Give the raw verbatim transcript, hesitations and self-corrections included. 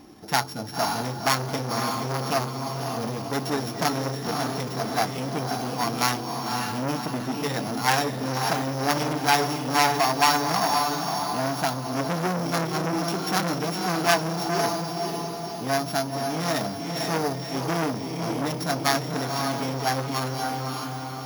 attacks and stuff, when it's banking, when it's water, when it's bitches telling us different things like that, anything to do online, you need to be prepared. And I've been telling warning you guys now for a while now. You know what I'm saying? This is on the YouTube channel, just found out this year. You know what I'm saying? Yeah. So, again, next advice for the game guys, man.